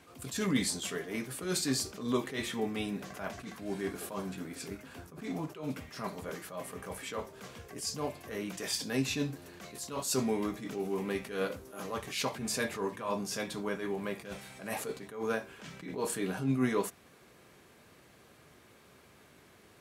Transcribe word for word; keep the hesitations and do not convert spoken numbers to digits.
for two reasons really. The first is location will mean that people will be able to find you easily. And people don't travel very far for a coffee shop. It's not a destination. It's not somewhere where people will make a, a like a shopping centre or a garden centre where they will make a, an effort to go there. People are feeling hungry or